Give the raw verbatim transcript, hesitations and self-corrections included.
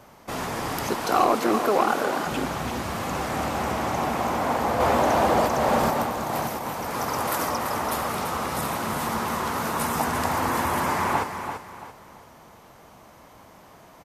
Should all drink the water.